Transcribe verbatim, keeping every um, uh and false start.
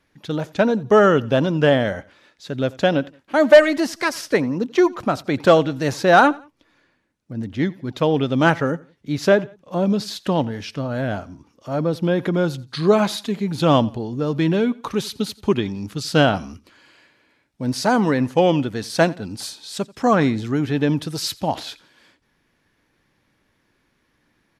To Lieutenant Bird then and there. Said Lieutenant, "How very disgusting! The Duke must be told of this here." When the Duke were told of the matter, he said, "I'm astonished, I am. I must make a most drastic example. There'll be no Christmas pudding for Sam." When Sam were informed of his sentence, surprise rooted him to the spot.